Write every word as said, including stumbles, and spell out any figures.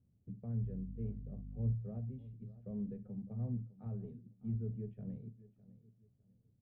The pungent taste of horseradish is from the compound allyl isothiocyanate.